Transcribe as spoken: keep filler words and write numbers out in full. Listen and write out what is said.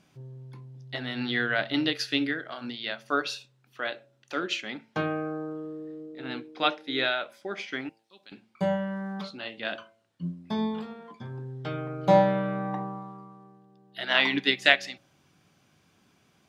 and then your uh, index finger on the uh, first fret, third string, and then pluck the uh, fourth string open. So now you got, and now you're going to do the exact same.